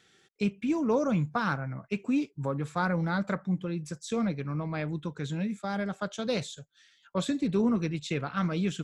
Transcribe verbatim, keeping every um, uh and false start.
e più loro imparano. E qui voglio fare un'altra puntualizzazione che non ho mai avuto occasione di fare, la faccio adesso. Ho sentito uno che diceva, ah ma io su